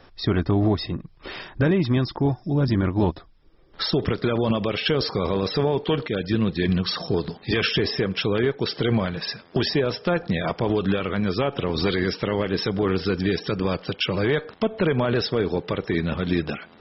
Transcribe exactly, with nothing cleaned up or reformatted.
сёлета ўвосень. Далей з Менску Уладзімір Глот. Супраць Лявона Баршчэўскага галасаваў толькі адзін удзельнік сходу. Яшчэ сем чалавек устрымаліся. Усе астатнія, а паводле арганізатараў зарэгістраваліся больш за двесце дваццаць чалавек, падтрымалі свайго партыйнага лідара.